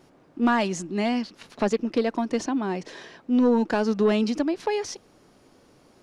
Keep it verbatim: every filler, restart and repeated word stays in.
mais, né? Fazer com que ele aconteça mais. No caso do Andy também foi assim.